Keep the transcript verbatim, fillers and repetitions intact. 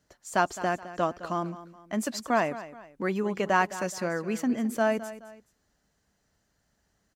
substack dot com, and subscribe, where you will get access to our recent insights,